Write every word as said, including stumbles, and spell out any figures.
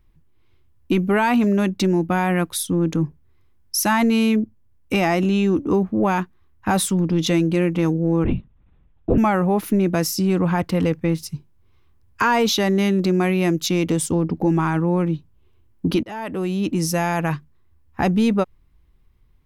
Ibrahim noddi Mubarak suudu. Sani e Aliyu ɗo huwa ha suudu jangirde woore. Umar hofni Basiru ha telepeti. Aisha neldi Maryam ceede sodugo marori. Giɗaɗo yiɗi Zara. Habiba